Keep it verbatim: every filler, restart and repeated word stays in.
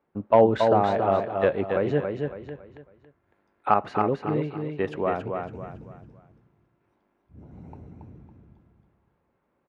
both sides of the equation? Absolutely, this one.